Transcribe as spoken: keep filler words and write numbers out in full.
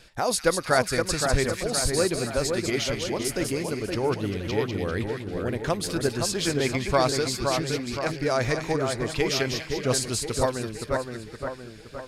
House Democrats anticipate a full slate of investigations once they gain the majority in January. But when it comes to the decision-making process for choosing the F B I headquarters location, Justice Department